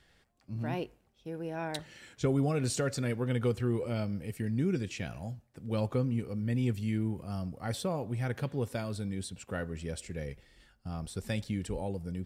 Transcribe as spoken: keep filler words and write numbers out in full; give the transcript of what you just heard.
Mm-hmm. Right. Here we are. So we wanted to start tonight. We're going to go through, um, if you're new to the channel, welcome. You, many of you, um, I saw we had a couple of thousand new subscribers yesterday. Um, so thank you to all of the new